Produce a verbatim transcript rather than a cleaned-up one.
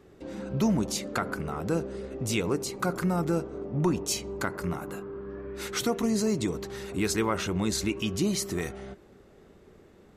Думать как надо, делать как надо, быть как надо. Что произойдет, если ваши мысли и действия